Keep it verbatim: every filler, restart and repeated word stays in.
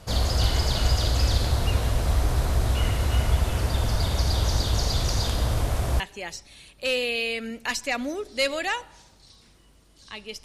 Gracias. Eh, Asteamur, Débora. Aquí está.